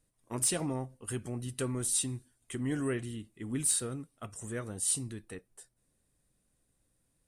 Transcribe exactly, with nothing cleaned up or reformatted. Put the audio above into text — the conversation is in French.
Entièrement, répondit Tom Austin, que Mulrady et Wilson approuvèrent d'un signe de tête.